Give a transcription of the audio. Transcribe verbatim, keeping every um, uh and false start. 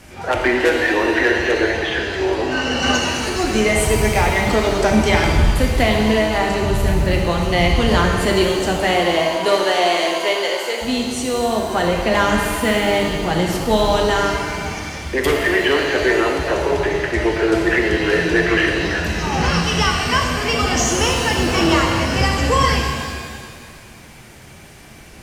Abilitazione finanziaria dell'amministrazione. Vuol dire essere precari ancora dopo tanti anni? A settembre arrivo sempre con, con l'ansia di non sapere dove prendere servizio, quale classe, quale scuola. Nei prossimi giorni sapremo un tavolo tecnico per definire le, le procedure. Chiediamo il nostro riconoscimento agli italiani perché la scuola